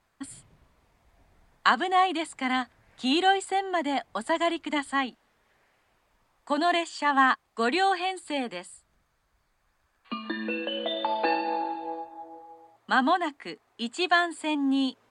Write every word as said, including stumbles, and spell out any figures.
危ないですから黄色い線までお下がりください。この列車はごりょう編成です。まもなくいちばん線に